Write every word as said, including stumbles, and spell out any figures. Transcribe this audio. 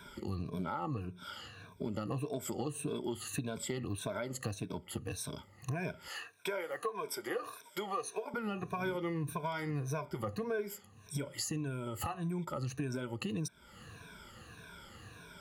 und, und Armen. Und dann auch, auch für uns, uns finanziell, uns Vereinskasse abzubessern. Naja. Gary, da kommen wir zu dir. Du warst auch in ein paar Jahren im Verein. Sag du, was du machst? Ja, ich bin äh, Fahnenjunker, also spiele selber kein Instrument.